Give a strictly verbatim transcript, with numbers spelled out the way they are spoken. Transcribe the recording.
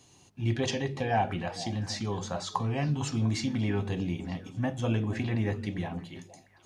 Li precedette rapida, silenziosa, scorrendo su invisibili rotelline, in mezzo alle due file di letti bianchi.